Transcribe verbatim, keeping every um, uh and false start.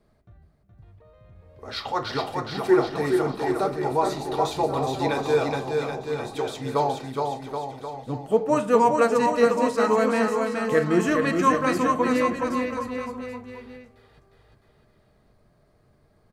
Je crois que je leur fais bouffer leur téléphone portable pour voir s'ils se transforment en ordinateur. Question suivante, suivante, suivante. On propose de remplacer Tedros à l'O M S. Quelle mesure mettez en place en premier?